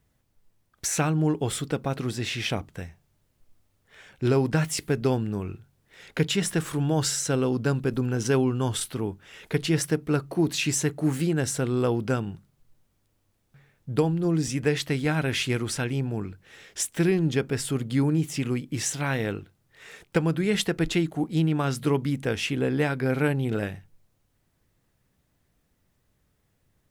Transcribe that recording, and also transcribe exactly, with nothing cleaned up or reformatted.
Psalmul o sută patruzeci și șapte. Lăudați pe Domnul, căci este frumos să lăudăm pe Dumnezeul nostru, căci este plăcut și se cuvine să-L lăudăm. Domnul zidește iarăși Ierusalimul, strânge pe surghiuniții lui Israel, tămăduiește pe cei cu inima zdrobită și le leagă rănile.